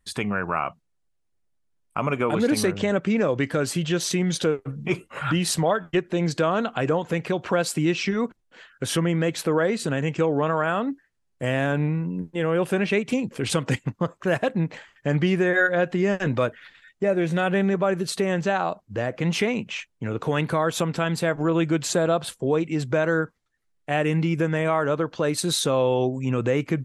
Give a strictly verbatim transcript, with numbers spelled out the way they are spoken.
Stingray Rob. I'm going to go with I'm going to say Canapino because he just seems to be smart, get things done. I don't think he'll press the issue, assuming he makes the race, and I think he'll run around and, you know, he'll finish eighteenth or something like that and, and be there at the end. But, yeah, there's not anybody that stands out. That can change. You know, the coin cars sometimes have really good setups. Foyt is better at Indy than they are at other places, so, you know, they could